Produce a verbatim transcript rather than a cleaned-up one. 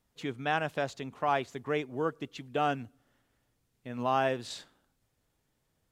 you have manifested in Christ, the great work that you've done in lives